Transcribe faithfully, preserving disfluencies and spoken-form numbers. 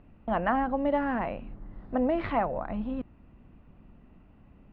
หน้าก็ไม่ได้มันไม่แข็งไอ้ที่